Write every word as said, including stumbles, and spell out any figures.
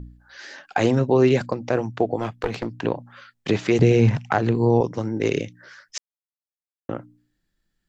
Ahí me podrías contar un poco más, por ejemplo, ¿prefieres algo donde